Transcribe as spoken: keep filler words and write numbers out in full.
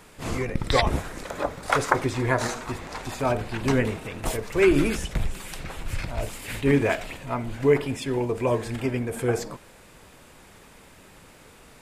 unit gone, just because you haven't decided to do anything. So please uh, do that. I'm working through all the blogs and giving the first